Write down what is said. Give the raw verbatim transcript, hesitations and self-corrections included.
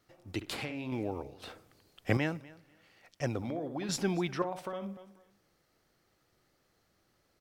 decaying world. Amen? And the more wisdom we draw from,